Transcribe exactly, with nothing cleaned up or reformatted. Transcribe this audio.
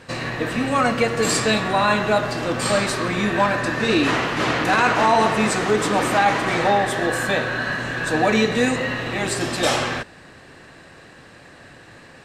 If you want to get this thing lined up to the place where you want it to be, not all of these original factory holes will fit. So what do you do? Here's the tip.